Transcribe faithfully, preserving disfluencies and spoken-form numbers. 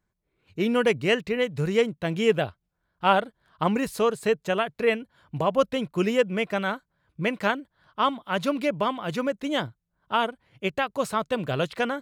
ᱤᱧ ᱱᱚᱸᱰᱮ ᱜᱮᱞ ᱴᱤᱲᱤᱡ ᱫᱷᱩᱨᱤᱭᱟᱹᱧ ᱛᱟᱸᱜᱤᱭᱮᱫᱟ ᱟᱨᱚᱢᱨᱤᱛᱥᱚᱨ ᱥᱮᱫ ᱪᱟᱞᱟᱜ ᱴᱨᱮᱱ ᱵᱟᱵᱚᱫᱛᱮᱧ ᱠᱩᱞᱤᱭᱮᱫ ᱢᱮ ᱠᱟᱱᱟ, ᱢᱮᱱᱠᱷᱟᱱ ᱟᱢ ᱟᱸᱡᱚᱢ ᱜᱮ ᱵᱟᱢ ᱟᱸᱡᱚᱢᱮᱫ ᱛᱤᱧᱟ ᱟᱨ ᱮᱴᱟᱜ ᱠᱚ ᱥᱟᱶᱛᱮᱢ ᱜᱟᱞᱚᱪ ᱠᱟᱱᱟ ᱾